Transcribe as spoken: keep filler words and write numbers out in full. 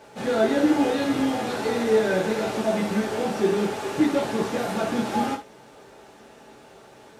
Il y a du lourd, il y a du lourd, et euh, les garçons habitués, on sait le Peter Kostka va tout de suite.